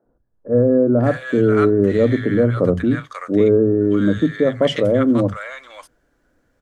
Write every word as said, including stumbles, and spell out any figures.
آه لعبت آه لعبت آه رياضة اللي هي رياضة اللي هي الكاراتيه، الكاراتيه ومشيت فيها فترة ومشيت فيها يعني. فترة يعني.